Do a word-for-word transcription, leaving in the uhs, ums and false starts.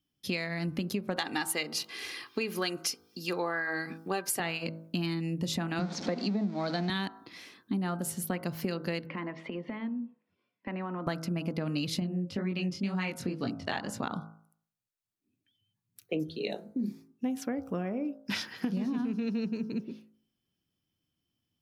here. And thank you for that message. We've linked your website in the show notes, but even more than that, I know this is like a feel-good kind of season. If anyone would like to make a donation to Reading to New Heights, we've linked that as well. Thank you. Nice work, Lori. Yeah.